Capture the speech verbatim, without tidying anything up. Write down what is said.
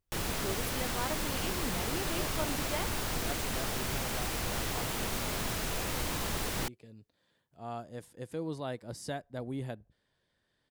ஒரு சில வாரத்திலேயே நீ நிறைய wait குறைஞ்சிட்ட. That's definitely coming back to that confidence week. And uh, if if it was like a set that we had